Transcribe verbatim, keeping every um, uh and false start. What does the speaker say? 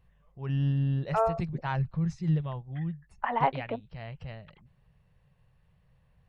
والاستاتيك بتاع الكرسي اللي موجود على حاجه يعني ك ك